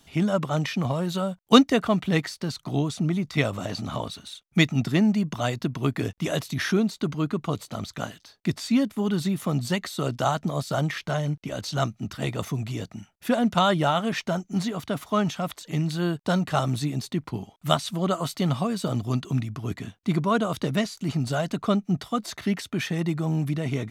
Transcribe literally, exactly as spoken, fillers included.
Hillebrandtschen Häuser und der Komplex des großen Militärwaisenhauses. Mittendrin die breite Brücke, die als die schönste Brücke Potsdams galt. Geziert wurde sie von sechs Soldaten aus Sandstein, die als Lampenträger fungierten. Für ein paar Jahre standen sie auf der Freundschaftsinsel, dann kamen sie ins Depot. Was wurde aus den Häusern rund um die Brücke? Die Gebäude auf der westlichen Seite konnten trotz Kriegsbeschädigungen wiederhergestellt